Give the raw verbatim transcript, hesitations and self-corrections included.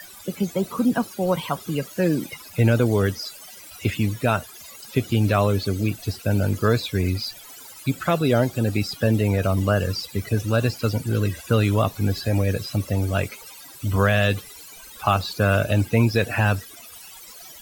because they couldn't afford healthier food. In other words, if you've got fifteen dollars a week to spend on groceries, you probably aren't going to be spending it on lettuce because lettuce doesn't really fill you up in the same way that something like bread, pasta, and things that have